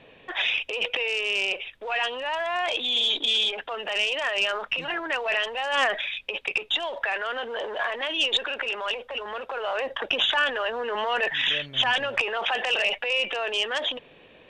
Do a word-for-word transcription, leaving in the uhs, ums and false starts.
este guarangada y, y espontaneidad, digamos, que no es una guarangada este que choca, ¿no? No, a nadie yo creo que le molesta el humor cordobés porque es sano, es un humor Realmente. sano que no falta el respeto ni demás, sino